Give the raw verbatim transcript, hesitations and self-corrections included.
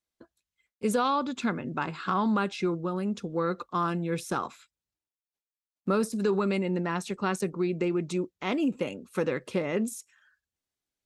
is all determined by how much you're willing to work on yourself. Most of the women in the masterclass agreed they would do anything for their kids.